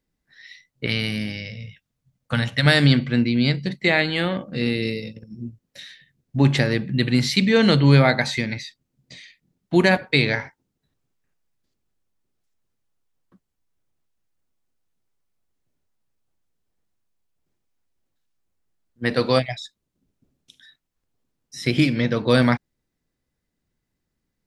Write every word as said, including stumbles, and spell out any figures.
Eh, con el tema de mi emprendimiento este año, eh, bucha, de, de principio no tuve vacaciones, pura pega. Me tocó demasiado. Sí, me tocó demasiado.